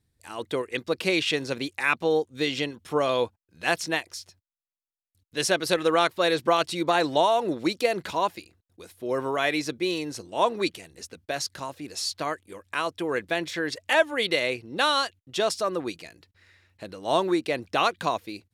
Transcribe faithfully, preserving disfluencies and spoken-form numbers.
Outdoor implications of the Apple Vision Pro. That's next. This episode of The Rock Flight is brought to you by Long Weekend Coffee. With four varieties of beans, Long Weekend is the best coffee to start your outdoor adventures every day, not just on the weekend. Head to long weekend dot coffee